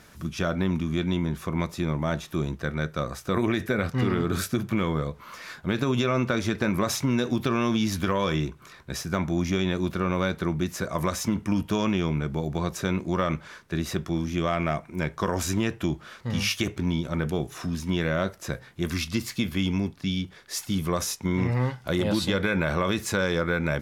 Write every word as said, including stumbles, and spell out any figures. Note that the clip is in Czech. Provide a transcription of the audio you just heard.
k žádným důvěrným informacím, normálně čtu internet a starou literaturu hmm. dostupnou. Jo. A mě to udělám tak, že ten vlastní neutronový zdroj, než se tam používají neutronové trubice a vlastní plutonium nebo obohacen uran, který se používá na k roznětu tý hmm. štěpný anebo fúzní reakce, je vždycky vyjmutý z té vlastní hmm. a je buď jaderné hlavice, jaderné